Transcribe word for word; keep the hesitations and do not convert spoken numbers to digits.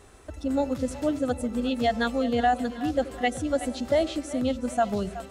Могут использоваться деревья одного или разных видов, красиво сочетающихся между собой.